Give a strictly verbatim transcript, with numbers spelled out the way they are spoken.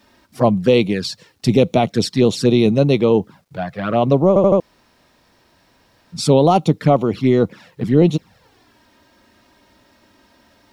from Vegas to get back to Steel City, and then they go back out on the road. So a lot to cover here. If you're interested